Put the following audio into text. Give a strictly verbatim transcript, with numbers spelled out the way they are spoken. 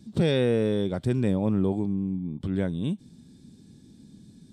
십 회가 됐네요. 오늘 녹음 분량이.